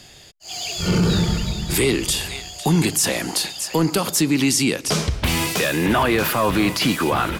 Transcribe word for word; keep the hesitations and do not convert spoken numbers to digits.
Wild, ungezähmt und doch zivilisiert. Der neue V W Tiguan.